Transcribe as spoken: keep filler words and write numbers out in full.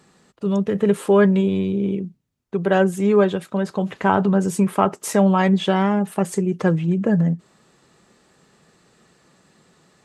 Tu não tem telefone do Brasil, aí já fica mais complicado, mas assim, o fato de ser online já facilita a vida, né?